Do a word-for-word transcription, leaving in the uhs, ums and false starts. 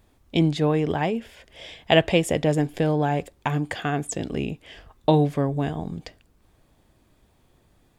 enjoy life at a pace that doesn't feel like I'm constantly overwhelmed.